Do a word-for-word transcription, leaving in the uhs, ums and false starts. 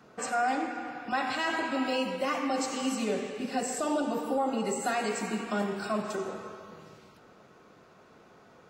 Time, my path had been made that much easier because someone before me decided to be uncomfortable.